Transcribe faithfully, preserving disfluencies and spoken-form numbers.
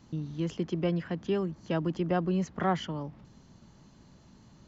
Если тебя не хотел, я бы тебя бы не спрашивал.